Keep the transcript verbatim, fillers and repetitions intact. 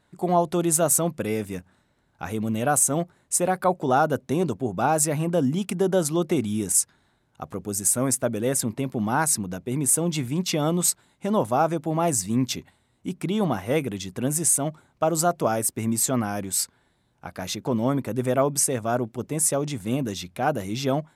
com autorização prévia. A remuneração será calculada tendo por base a renda líquida das loterias. A proposição estabelece um tempo máximo da permissão de vinte anos, renovável por mais vinte, e cria uma regra de transição para os atuais permissionários. A Caixa Econômica deverá observar o potencial de vendas de cada região